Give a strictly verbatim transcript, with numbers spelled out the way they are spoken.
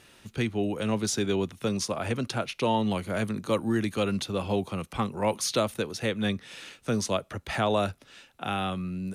of people, and obviously there were the things that I haven't touched on, like I haven't got really got into the whole kind of punk rock stuff that was happening, things like Propeller, um,